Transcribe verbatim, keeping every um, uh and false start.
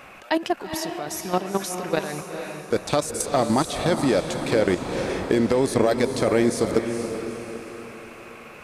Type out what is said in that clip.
Eintlik op soek was na renosterhoring. The tusks are much heavier to carry in those rugged terrains of the